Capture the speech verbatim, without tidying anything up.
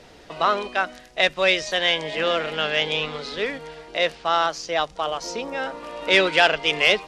Banca e poi se ne un giorno venin su e fa se a palacinha e o giardinetto